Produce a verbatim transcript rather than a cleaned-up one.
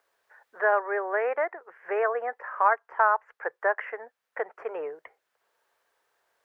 The related Valiant hardtops production continued.